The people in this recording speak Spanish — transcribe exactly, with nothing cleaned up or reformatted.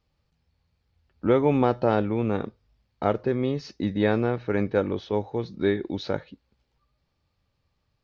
Luego mata a Luna, Artemis y Diana frente a los ojos de Usagi.